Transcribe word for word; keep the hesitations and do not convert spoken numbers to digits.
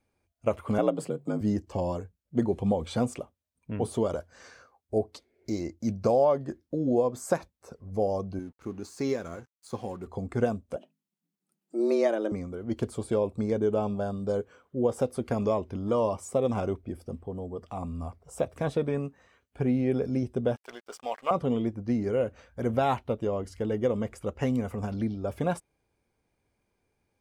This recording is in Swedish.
rationella beslut, men vi tar, vi går på magkänsla. Mm. Och så är det. Och i, idag, oavsett vad du producerar, så har du konkurrenter. Mer eller mindre. Vilket socialt medier du använder. Oavsett så kan du alltid lösa den här uppgiften på något annat sätt. Kanske din pryl lite bättre, lite smartare, men antagligen lite dyrare. Är det värt att jag ska lägga de extra pengarna för den här lilla finessen?